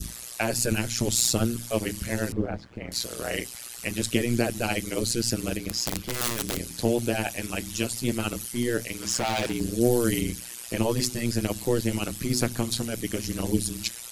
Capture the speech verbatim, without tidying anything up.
as an actual son of a parent who has cancer, right? And just getting that diagnosis and letting it sink in and being told that, and like just the amount of fear, anxiety, worry, and all these things, and of course the amount of peace that comes from it because you know who's in